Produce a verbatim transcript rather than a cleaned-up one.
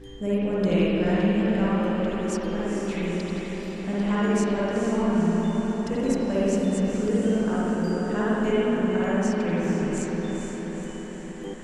Late one day, Granny had gone up to his grass tree, and having struck the sun, took his place in secluded mountain, half hidden from Aaron's trees.